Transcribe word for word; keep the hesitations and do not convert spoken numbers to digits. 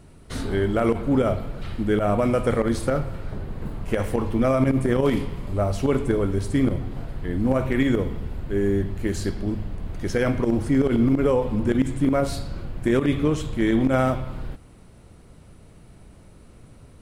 Eh, la locura de la banda terrorista, que afortunadamente hoy la suerte o el destino eh, no ha querido eh, que, se, que se hayan producido el número de víctimas teóricos que una